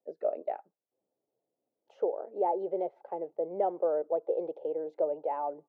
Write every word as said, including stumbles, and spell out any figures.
is going down. Sure. Yeah, even if kind of the number, like the indicator is going down